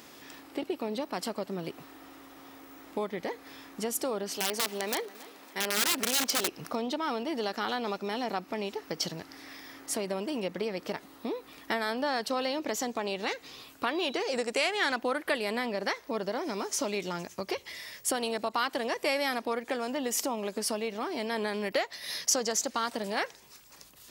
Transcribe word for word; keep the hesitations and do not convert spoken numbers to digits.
திருப்பி கொஞ்சம் பச்சை கொத்தமல்லி போட்டுட்டு ஜஸ்ட் ஒரு ஸ்லைஸ் ஆஃப் லெமன் அண்ட் ஒரு க்ரீன் சில்லி கொஞ்சமாக வந்து இதில் காளான் நமக்கு மேலே ரப் பண்ணிவிட்டு வச்சுருங்க. ஸோ இதை வந்து இங்கே எப்படியே வைக்கிறேன். அண்ட் அந்த சோலையும் ப்ரெசென்ட் பண்ணிடுறேன். பண்ணிவிட்டு இதுக்கு தேவையான பொருட்கள் என்னங்கிறத ஒரு தடவை நம்ம சொல்லிடலாங்க. ஓகே, ஸோ நீங்கள் இப்போ பார்த்துருங்க. தேவையான பொருட்கள் வந்து லிஸ்ட்டு உங்களுக்கு சொல்லிடுறோம் என்னென்னன்னுட்டு. ஸோ ஜஸ்ட்டு பார்த்துருங்க.